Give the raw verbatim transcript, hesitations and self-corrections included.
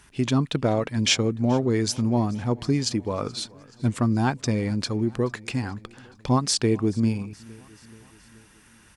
He jumped about and showed more ways than one how pleased he was, and from that day until we broke camp, Ponce stayed with me.